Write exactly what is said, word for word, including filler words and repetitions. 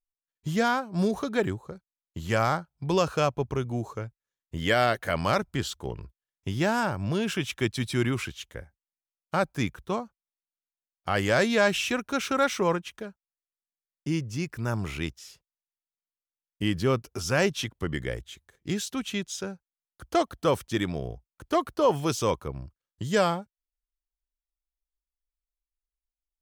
Я муха-горюха, я блоха-попрыгуха, я комар-пескун, я мышечка-тютюрюшечка. А ты кто? А я ящерка-широшорочка. Иди к нам жить. Идет зайчик-побегайчик и стучится. Кто-кто в тюрьму, кто-кто в высоком? Я.